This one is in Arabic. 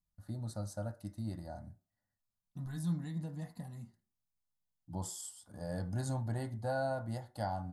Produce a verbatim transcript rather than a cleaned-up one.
في مسلسلات كتير يعني. بريزون بريك ده بيحكي عن ايه؟ بص، بريزون بريك ده بيحكي عن